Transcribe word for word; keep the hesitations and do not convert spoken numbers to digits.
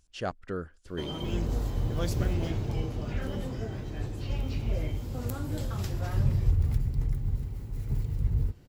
Chapter three. If I spend my